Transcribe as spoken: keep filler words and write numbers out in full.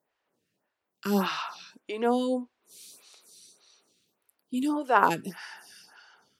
Ah, you know, you know that